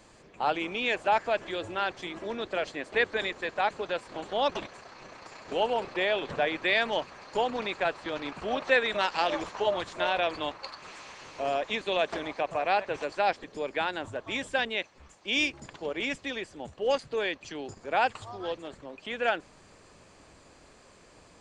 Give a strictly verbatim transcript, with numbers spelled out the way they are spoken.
ali nije zahvatio znači unutrašnje stepenice, tako da smo mogli u ovom delu da idemo komunikacionim putevima, ali uz pomoć naravno izolacionih aparata za zaštitu organa za disanje i koristili smo postojeću gradsku, odnosno hidrant